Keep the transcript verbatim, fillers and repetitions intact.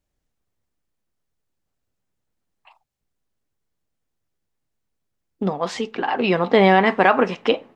No, sí, claro, yo no tenía ganas de esperar porque es que